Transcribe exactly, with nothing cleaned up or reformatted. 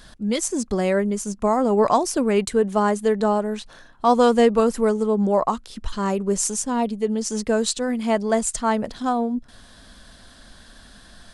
Missus Blair and Missus Barlow were also ready to advise their daughters, although they both were a little more occupied with society than Missus Ghoster and had less time at home.